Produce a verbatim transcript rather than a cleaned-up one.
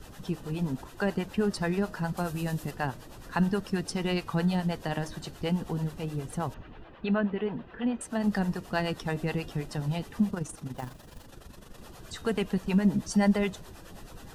기구인 국가대표 전력강화위원회가 감독 교체를 건의함에 따라 소집된 오늘 회의에서 임원들은 클린스만 감독과의 결별을 결정해 통보했습니다. 축구대표팀은 지난달